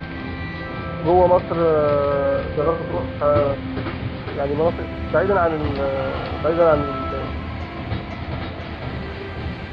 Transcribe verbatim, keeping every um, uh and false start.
جوه مصر شغال تروح يعني مناطق بعيدا عن بعيدا عن